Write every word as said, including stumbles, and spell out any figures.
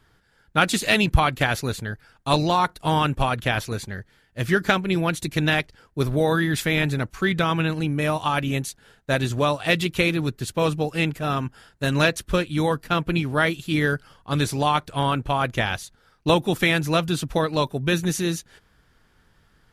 Not just any podcast listener, a Locked On podcast listener. If your company wants to connect with Warriors fans in a predominantly male audience that is well educated with disposable income, then let's put your company right here on this Locked On podcast. Local fans love to support local businesses.